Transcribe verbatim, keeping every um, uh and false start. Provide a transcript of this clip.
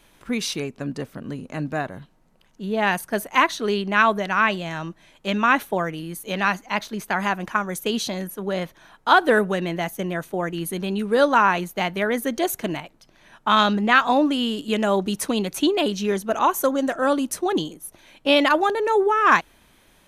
appreciate them differently and better. Yes, because actually now that I am in my forties and I actually start having conversations with other women that's in their forties, and then you realize that there is a disconnect, um, not only, you know, between the teenage years, but also in the early twenties. And I want to know why.